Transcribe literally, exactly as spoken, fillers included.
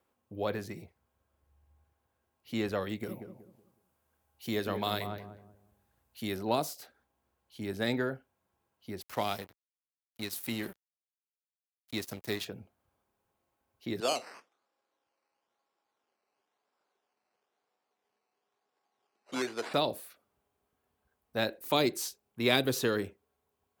What is he? He is our ego. He is our mind. He is lust. He is anger. He is pride. He is fear. He is temptation. He is us. He is the self that fights the adversary